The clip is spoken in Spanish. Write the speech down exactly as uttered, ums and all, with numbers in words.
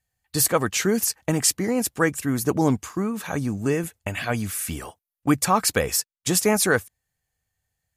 Discover truths and experience breakthroughs that will improve how you live and how you feel. With Talkspace, just answer a